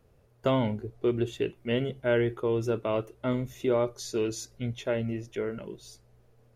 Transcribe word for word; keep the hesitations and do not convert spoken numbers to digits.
Tong published many articles about Amphioxus in Chinese journals.